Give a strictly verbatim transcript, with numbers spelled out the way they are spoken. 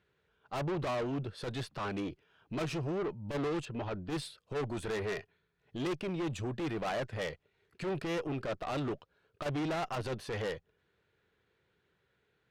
ابو داؤد سجستانی مشہور بلوچ محدث ہو گزرے ہیں، لیکن یہ جھوٹی روایت ہے کیونکہ ان کا تعلق قبیلہ ازد سے ہے۔